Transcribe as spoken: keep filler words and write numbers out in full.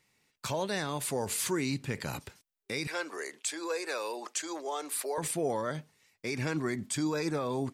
Call now for free pickup. eight hundred, two eight zero, two one four four. eight hundred, two eight zero,